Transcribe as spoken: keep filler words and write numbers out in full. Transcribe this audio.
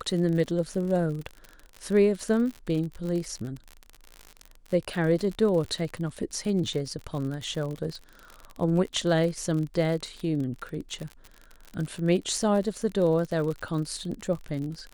stopped in the middle of the road, three of them being policemen. They carried a door taken off its hinges upon their shoulders, on which lay some dead human creature, and from each side of the door there were constant droppings,